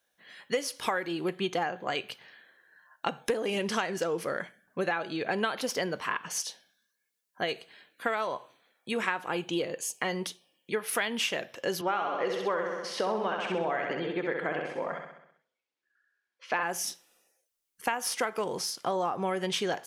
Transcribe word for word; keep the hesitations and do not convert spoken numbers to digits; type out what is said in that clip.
This party would be dead like a billion times over without you, and not just in the past. Like, Karel, you have ideas, and your friendship as well is worth so much more than you give it credit for. Faz, Faz struggles a lot more than she lets